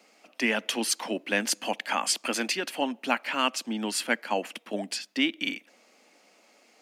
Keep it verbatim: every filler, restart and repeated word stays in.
Der T U S Koblenz Podcast, präsentiert von plakat Bindestrich verkauft Punkt de.